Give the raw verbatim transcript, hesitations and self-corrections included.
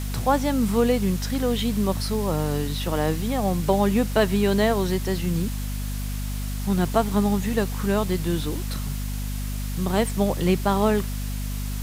troisième volet d'une trilogie de morceaux euh, sur la vie en banlieue pavillonnaire aux États-Unis. On n'a pas vraiment vu la couleur des deux autres. Bref, bon, les paroles